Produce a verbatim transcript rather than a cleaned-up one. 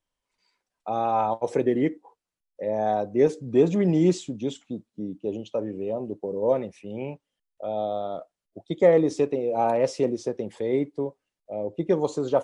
ao Frederico, é, desde, desde o início disso que, que, que a gente está vivendo, do corona, enfim, uh, o que, que a, L C tem, a S L C tem feito, uh, o que, que vocês já